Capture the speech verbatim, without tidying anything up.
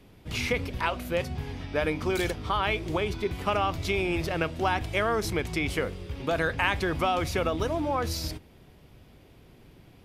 chic outfit that included high-waisted cutoff jeans and a black Aerosmith t-shirt. But her actor beau showed a little more